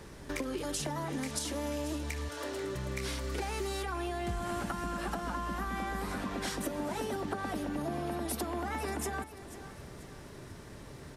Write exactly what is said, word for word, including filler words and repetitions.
Who you tryna trade? Blame it on your love. The way your body moves, the way you talk.